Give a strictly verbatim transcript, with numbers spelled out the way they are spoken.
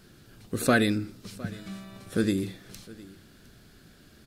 We're fighting, We're fighting for the, for the